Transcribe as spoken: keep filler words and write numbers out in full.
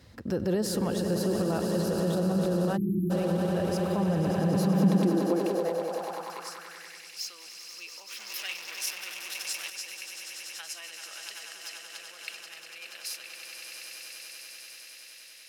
There is so much of this overlap. There's, there's an underlying thing that is common, and it's something to do with working memory. So we often find that somebody who's dyslexic has either got a difficulty with their working memory, that's like